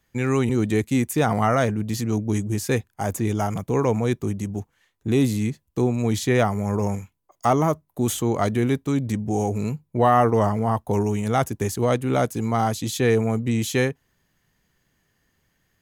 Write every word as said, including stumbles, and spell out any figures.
níròyìn ò jẹ́ kí etí àwọn ará ìlú di sí gbogbo ìgbésẹ̀ àti ìlànà tó rọ̀ mọ́ ètò ìdìbò léyìí tó mú iṣẹ́ àwọn rọrùn. Alákòóso àjọ elétò ìdìbò ọ̀hún wá rọ àwọn akọ̀ròyìn láti tẹ̀síwájú láti máa ṣiṣẹ́ wọn bí iṣẹ́